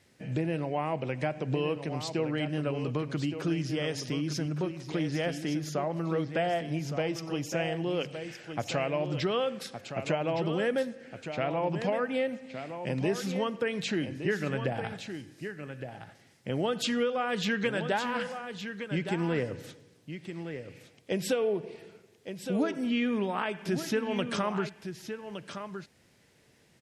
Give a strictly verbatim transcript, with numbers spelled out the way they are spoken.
Been in a while, but I got the book, and I'm still reading it on the book of Ecclesiastes. And the book of Ecclesiastes, Solomon wrote that, and he's basically saying, look, I've tried all the drugs, I've tried all the women, I've tried all the partying, and this is one thing true, you're going to die. You're going to die. And once you realize you're going to die, you can live. You can live. And so, and so wouldn't you like to sit on a conversation, to sit on a conversation?